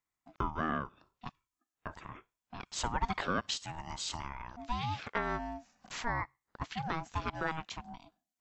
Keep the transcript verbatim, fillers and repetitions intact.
Right. Okay. So what do the cops do in this scenario? They, um, for a few months they had monitored me.